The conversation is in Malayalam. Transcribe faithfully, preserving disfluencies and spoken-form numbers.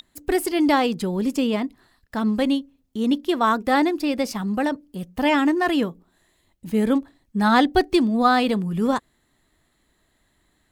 പ്രസിഡന്റായി ജോലി ചെയ്യാൻ കമ്പനി എനിക്ക് വാഗ്ദാനം ചെയ്ത ശമ്പളം എത്രയാണെന്നറിയോ? വെറും നാൽപ്പത്തിമൂവായിരം ഉലുവ.